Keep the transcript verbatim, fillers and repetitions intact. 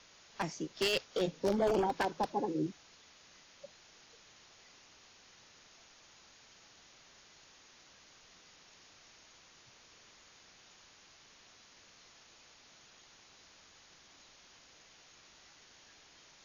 Así que es como una carta para mí.